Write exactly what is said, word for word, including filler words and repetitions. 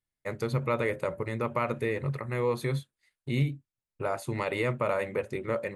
toda esa plata que están poniendo aparte en otros negocios y la sumarían para invertirla en